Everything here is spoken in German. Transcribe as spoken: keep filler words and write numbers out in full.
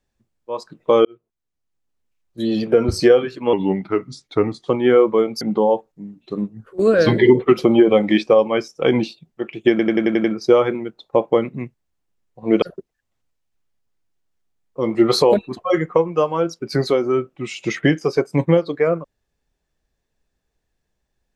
Basketball, wie dann ist jährlich immer so ein Tennis- Tennisturnier bei uns im Dorf. Und dann Cool. so ein Gerümpelturnier, dann gehe ich da meist eigentlich wirklich jedes Jahr hin mit ein paar Freunden. Machen wir da. Und wie bist du auf Fußball gekommen damals? Beziehungsweise du, du spielst das jetzt nicht mehr so gern?